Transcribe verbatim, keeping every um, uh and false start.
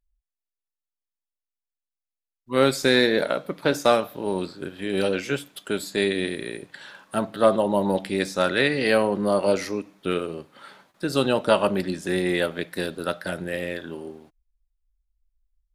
Ouais, c'est à peu près ça. Faut, il y a juste que c'est un plat normalement qui est salé et on en rajoute euh, des oignons caramélisés avec euh, de la cannelle ou